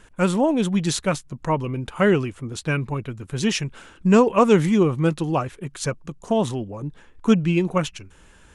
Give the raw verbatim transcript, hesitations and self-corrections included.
As long as we discussed the problem entirely from the standpoint of the physician, no other view of mental life, except the causal one, could be in question.